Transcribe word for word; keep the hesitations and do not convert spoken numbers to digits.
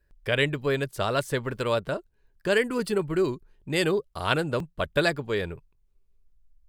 Current పోయిన చాలా సేపటి తర్వాత కరెంటు వచ్చినప్పుడు నేను ఆనందం పట్టలేకపోయాను.